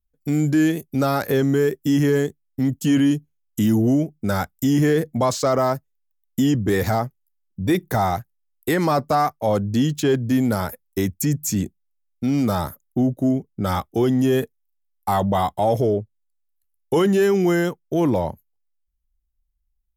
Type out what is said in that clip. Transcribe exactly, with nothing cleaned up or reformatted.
ndị na-eme ihe nkiri iwu na ihe gbasara ibe ha, dịka ịmata ọdịiche dị n'etiti nna ukwu na onye agba ọhụụ. Onye nwe ụlọ